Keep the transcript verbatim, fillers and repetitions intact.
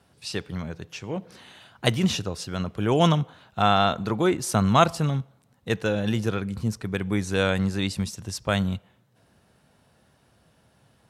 все понимают от чего. Один считал себя Наполеоном, а другой Сан-Мартином. Это лидер аргентинской борьбы за независимость от Испании.